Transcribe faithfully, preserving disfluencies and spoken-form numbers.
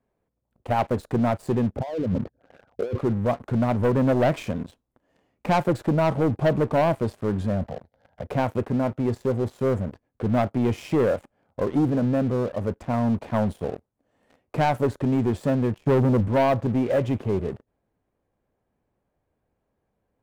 Catholics could not sit in Parliament or could, could not vote in elections. Catholics could not hold public office, for example. A Catholic could not be a civil servant, could not be a sheriff, or even a member of a town council. Catholics could neither send their children abroad to be educated,